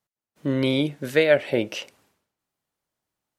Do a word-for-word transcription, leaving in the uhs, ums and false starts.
Ní bhearfaigh.